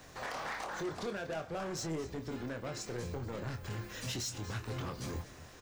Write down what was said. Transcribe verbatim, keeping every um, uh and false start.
Furtuna de aplauze pentru dumneavoastră, onorată și stimată doamnă.